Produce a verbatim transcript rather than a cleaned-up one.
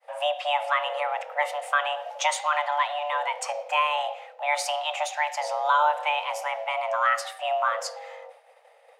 V P of Lending here with Griffin Funding. Just wanted to let you know that today we are seeing interest rates as low as they've been in the last few months.